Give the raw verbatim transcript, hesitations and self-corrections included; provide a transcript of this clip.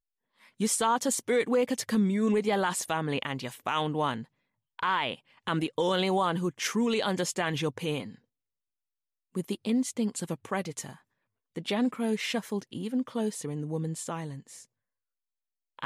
You sought a spirit waker to commune with your lost family, and you found one. I am the only one who truly understands your pain. With the instincts of a predator, the Jankro shuffled even closer in the woman's silence.